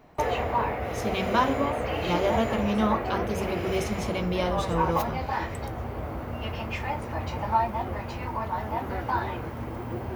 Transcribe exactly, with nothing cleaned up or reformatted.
Sin embargo, la guerra terminó antes de que pudiesen ser enviados a Europa.